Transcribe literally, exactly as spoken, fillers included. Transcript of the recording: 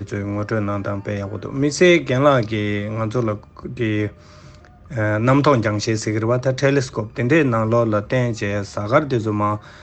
我这能当背我都没些干了给我做了的呃南通江西这个话它 telescope 等等那老了等些啥个的什么